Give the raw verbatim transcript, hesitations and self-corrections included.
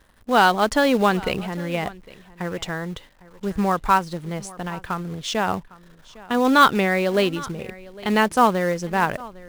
Well, I'll tell you one well, thing, Henriette, one thing, Henriette, I returned, I returned, with more positiveness more than I commonly show. I will not marry a lady's maid, and that's all there is about it.